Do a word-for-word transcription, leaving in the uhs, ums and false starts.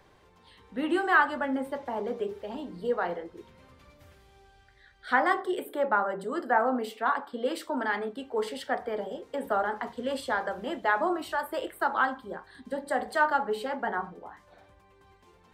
Video में आगे बढ़ने से पहले देखते हैं ये वायरल वीडियो। हालांकि इसके बावजूद वैभव मिश्रा अखिलेश को मनाने की कोशिश करते रहे। इस दौरान अखिलेश यादव ने वैभव मिश्रा से एक सवाल किया जो चर्चा का विषय बना हुआ है।